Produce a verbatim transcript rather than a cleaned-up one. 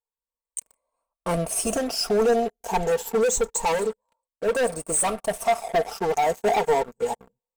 An vielen Schulen kann der schulische Teil oder die gesamte Fachhochschulreife erworben werden.